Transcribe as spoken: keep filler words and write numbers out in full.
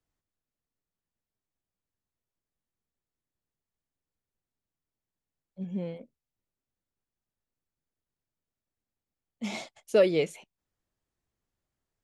Ujú. Soy ese.